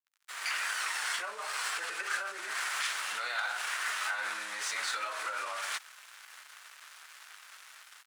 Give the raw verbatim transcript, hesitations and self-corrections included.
يلا يا تبيت خرابي دي؟ No, yeah, I'm missing Sola for a lot.